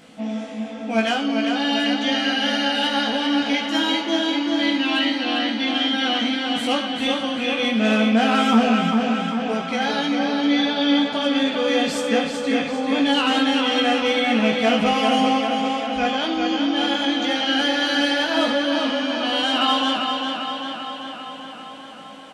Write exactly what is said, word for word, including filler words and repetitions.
ولما جاءهم كتاب من عند الله مصدق لما معهم وكانوا من قبل يستفتحون على الذين كفروا فلما جاءهم